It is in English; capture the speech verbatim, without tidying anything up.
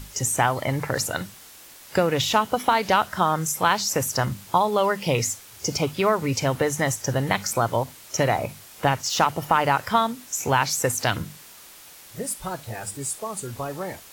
to sell in person. Go to shopify.com slash system, all lowercase, to take your retail business to the next level today. That's shopify.com slash system. This podcast is sponsored by Ramp.